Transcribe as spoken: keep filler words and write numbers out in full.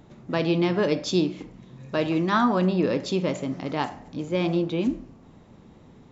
but you never achieve but you now only you achieve as an adult is there any dream